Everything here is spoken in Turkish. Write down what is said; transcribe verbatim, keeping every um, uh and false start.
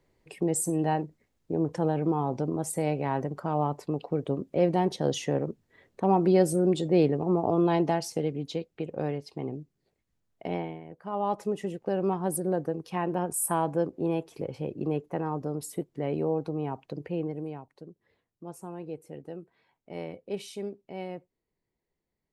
kümesinden yumurtalarımı aldım, masaya geldim, kahvaltımı kurdum. Evden çalışıyorum. Tamam bir yazılımcı değilim ama online ders verebilecek bir öğretmenim. Ee, kahvaltımı çocuklarıma hazırladım. Kendi sağdığım inekle, şey, inekten aldığım sütle yoğurdumu yaptım, peynirimi yaptım. Masama getirdim. Ee, eşim e,